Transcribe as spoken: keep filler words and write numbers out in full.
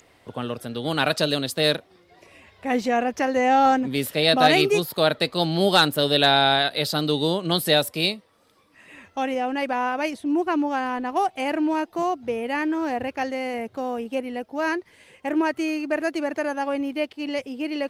Urkoan lortzen dugun, arratsaldeon Ester. Kaixo, arratsaldeon. Bizkaia eta Gipuzko arteko mugan zaudela esan dugu, non zehazki? Hori da, unai, ba, bai, muga-muga nago, Ermuako Berano errekaldeko igerilekuan. Ermuatik bertatik bertara dagoen igerilekuan